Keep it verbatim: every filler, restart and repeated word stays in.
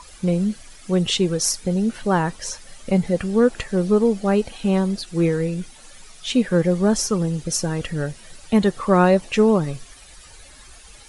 when she was spinning flax and had worked her little white hands weary, she heard a rustling beside her and a cry of joy.